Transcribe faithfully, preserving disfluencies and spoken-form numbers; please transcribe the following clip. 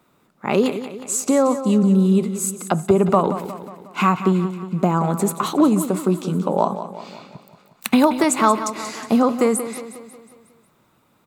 right? Still, you need a bit of both. Happy balance is always the freaking goal. I hope this helped. I hope this